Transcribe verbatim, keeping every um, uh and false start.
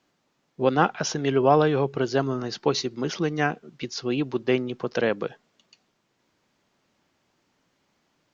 Вона асимілювала його приземлений спосіб мислення під свої буденні потреби.